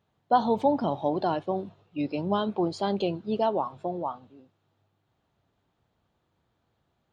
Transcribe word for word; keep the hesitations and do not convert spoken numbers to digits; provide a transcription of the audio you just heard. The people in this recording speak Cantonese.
八號風球好大風，愉景灣半山徑依家橫風橫雨